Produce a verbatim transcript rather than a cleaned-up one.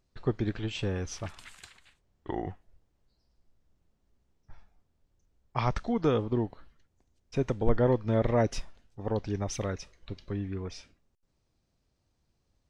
Легко переключается. У. А откуда вдруг вся эта благородная рать, в рот ей насрать, тут появилась?